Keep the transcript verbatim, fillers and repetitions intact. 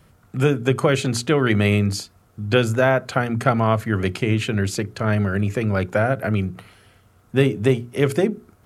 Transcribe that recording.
The the question still remains, does that time come off your vacation or sick time or anything like that? I mean, they they if they